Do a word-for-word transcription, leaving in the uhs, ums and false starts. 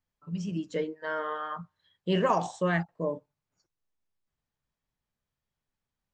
come si dice, in, uh, in rosso, ecco.